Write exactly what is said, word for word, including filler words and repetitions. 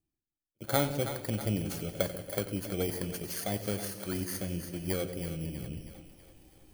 The conflict continues to affect Turkey's relations with Cyprus, Greece, and the European Union.